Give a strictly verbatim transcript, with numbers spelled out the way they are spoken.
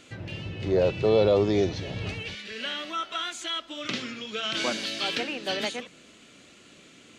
y a toda la audiencia. El agua pasa por un lugar. Bueno, oh, qué lindo que la gente...